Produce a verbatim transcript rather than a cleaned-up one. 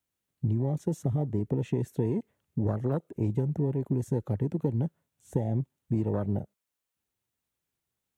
නිවාස සහ දේපළ ශේෂ්ත්‍රයේ වරලත් ඒජන්තුවරයෙකු ලෙස කටයුතු කරන සෑම් වීරවර්ණ.